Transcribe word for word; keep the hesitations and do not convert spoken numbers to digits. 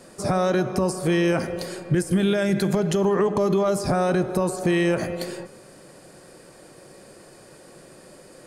أسحار التصفيح. بسم الله تفجر عقد أسحار التصفيح.